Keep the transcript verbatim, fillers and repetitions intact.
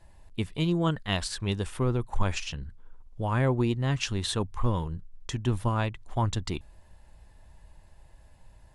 If anyone asks me the further question, why are we naturally so prone to divide quantity?